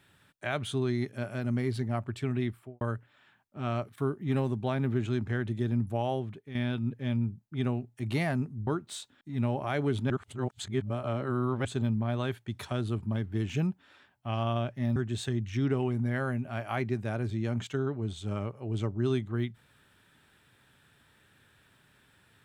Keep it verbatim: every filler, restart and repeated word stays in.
absolutely a, an amazing opportunity for, uh, for, you know, the blind and visually impaired to get involved. And, and, you know, again, Bert's, you know, I was never interested in my life because of my vision. Uh, and heard you say judo in there. And I, I did that as a youngster. It was, uh, it was a really great